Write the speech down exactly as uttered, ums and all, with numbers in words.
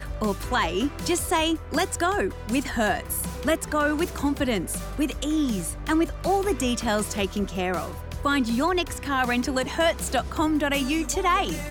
or play, just say, let's go with Hertz. Let's go with confidence, with ease, and with all the details taken care of. Find your next car rental at hertz dot com dot a u today.